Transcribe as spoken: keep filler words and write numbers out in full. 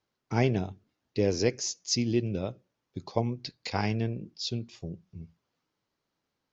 Einer der sechs Zylinder bekommt keinen Zündfunken.